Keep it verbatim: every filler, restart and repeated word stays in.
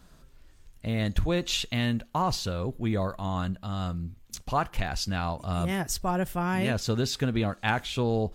and Twitch, and also we are on um, podcasts now. Um, yeah, Spotify. Yeah, so this is going to be our actual